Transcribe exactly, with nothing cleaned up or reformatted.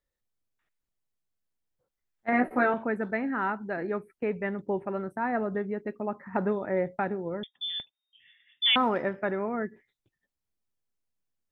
É, foi uma coisa bem rápida. E eu fiquei vendo o povo falando assim, ah, ela devia ter colocado é, firework. Não, é firework.